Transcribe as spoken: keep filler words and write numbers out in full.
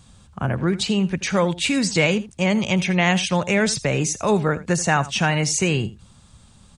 on a routine patrol Tuesday in international airspace over the South China Sea.